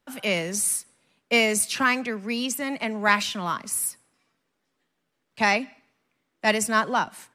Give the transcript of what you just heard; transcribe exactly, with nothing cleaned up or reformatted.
is, is trying to reason and rationalize. Okay? That is not love.